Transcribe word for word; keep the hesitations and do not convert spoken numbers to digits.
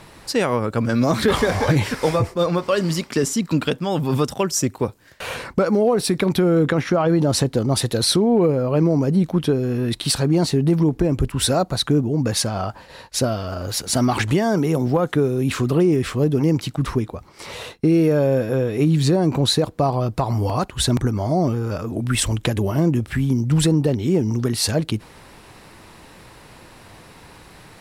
C'est rare quand même. Hein. on, va, on va parler de musique classique. Concrètement, votre rôle, c'est quoi ? Bah, mon rôle, c'est quand, euh, quand je suis arrivé dans, cette, dans cet asso, euh, Raymond m'a dit, écoute, euh, ce qui serait bien, c'est de développer un peu tout ça, parce que bon, bah, ça, ça, ça, ça marche bien, mais on voit qu'il faudrait, il faudrait donner un petit coup de fouet, quoi. Et, euh, et il faisait un concert par, par mois, tout simplement, euh, au Buisson de Cadouin, depuis une douzaine d'années, une nouvelle salle qui est